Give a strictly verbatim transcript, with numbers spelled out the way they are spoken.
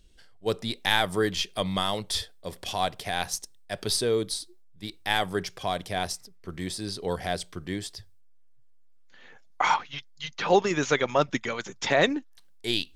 what the average amount of podcast episodes the average podcast produces or has produced? Oh, you, you told me this like a month ago. Is it ten? Eight.